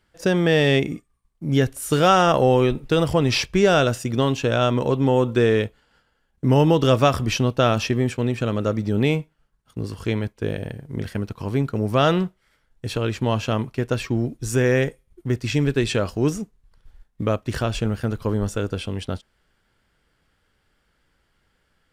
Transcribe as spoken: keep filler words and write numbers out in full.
בעצם יצרה, או יותר נכון, השפיעה על הסגנון שהיה מאוד מאוד, מאוד מאוד רווח בשנות ה-שבעים שמונים של המדע בדיוני. אנחנו זוכרים את מלחמת הכוכבים, כמובן. אפשר לשמוע שם קטע שהוא זה ב-תשעים ותשעה אחוז, בפתיחה של מלחמת הכוכבים, הסרט הראשון משנת